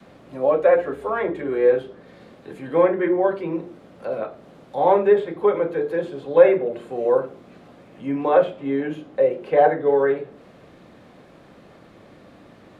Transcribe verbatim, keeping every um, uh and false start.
And what that's referring to is, if you're going to be working uh, on this equipment that this is labeled for, you must use a category